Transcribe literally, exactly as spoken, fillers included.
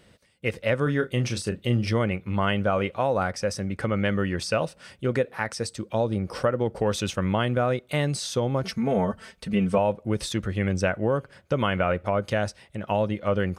If ever you're interested in joining Mindvalley All Access and become a member yourself, you'll get access to all the incredible courses from Mindvalley and so much more to be involved with Superhumans at Work, the Mindvalley podcast, and all the other incredible